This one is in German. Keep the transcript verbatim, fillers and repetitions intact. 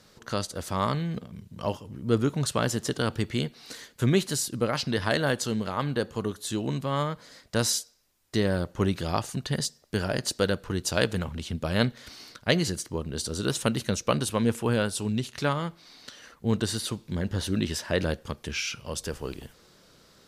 Podcast erfahren, auch über Wirkungsweise et cetera pp. Für mich das überraschende Highlight so im Rahmen der Produktion war, dass der Polygraphentest bereits bei der Polizei, wenn auch nicht in Bayern, eingesetzt worden ist. Also das fand ich ganz spannend, das war mir vorher so nicht klar und das ist so mein persönliches Highlight praktisch aus der Folge.